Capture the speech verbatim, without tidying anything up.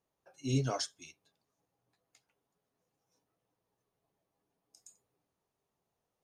i inhòspit.